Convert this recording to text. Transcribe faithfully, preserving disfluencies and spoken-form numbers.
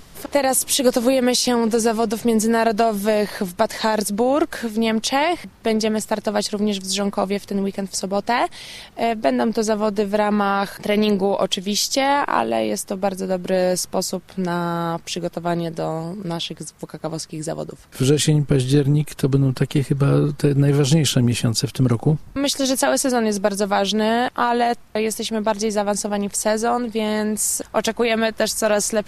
Teraz przygotowujemy się do zawodów międzynarodowych w Bad Harzburg w Niemczech. Będziemy startować również w Drzonkowie w ten weekend w sobotę. Będą to zawody w ramach treningu oczywiście, ale jest to bardzo dobry sposób na przygotowanie do naszych W K K W-skich zawodów. Wrzesień, październik to będą takie chyba te najważniejsze miesiące w tym roku? Myślę, że cały sezon jest bardzo ważny, ale jesteśmy bardziej zaawansowani w sezon, więc oczekujemy też coraz lepszych